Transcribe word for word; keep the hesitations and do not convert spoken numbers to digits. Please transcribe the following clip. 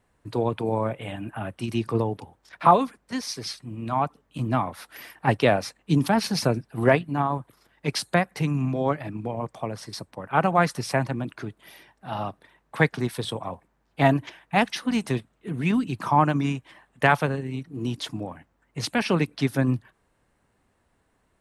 Duoduo and uh, Didi Global. However, this is not enough, I guess. Investors are right now expecting more and more policy support. Otherwise, the sentiment could uh, quickly fizzle out. And actually, the real economy definitely needs more, especially given